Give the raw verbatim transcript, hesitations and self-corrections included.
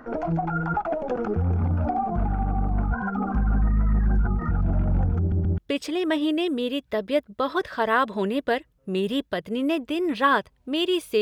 पिछले महीने मेरी तबीयत बहुत खराब होने पर मेरी पत्नी ने दिन रात मेरी